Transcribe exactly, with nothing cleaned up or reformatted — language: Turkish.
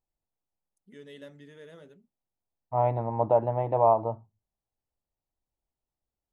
Yöneylem biri veremedim. Aynen, o modellemeyle bağlı.